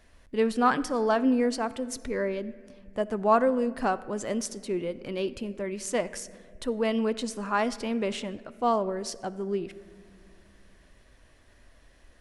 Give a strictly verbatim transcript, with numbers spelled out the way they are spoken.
But it was not until eleven years after this period that the Waterloo Cup was instituted in eighteen thirty-six, to win which is the highest ambition of followers of the Leaf.